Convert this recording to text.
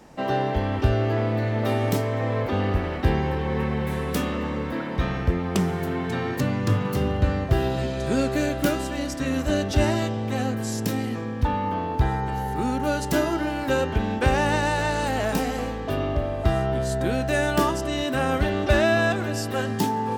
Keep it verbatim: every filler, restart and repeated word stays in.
Stood there lost in our embarrassment.